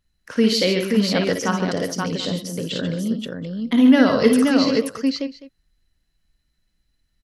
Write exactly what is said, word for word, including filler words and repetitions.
cliche is cliche up, it's not the destination, it's the journey. journey. And I know, it's, it's cliche, it's cliche.